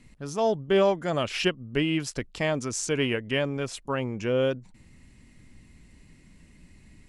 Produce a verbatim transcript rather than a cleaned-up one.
Is old Bill gonna ship beeves to Kansas City again this spring, Judd?